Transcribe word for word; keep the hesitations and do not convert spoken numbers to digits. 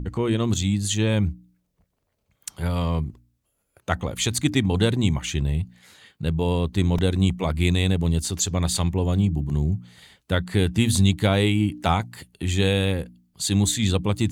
jako jenom říct, že uh, takhle, všechny ty moderní mašiny, nebo ty moderní pluginy, nebo něco třeba na samplovaní bubnů, tak ty vznikají tak, že si musíš zaplatit